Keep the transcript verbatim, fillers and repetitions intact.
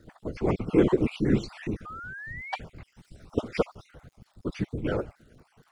which was a good excuse to keep up, which you can get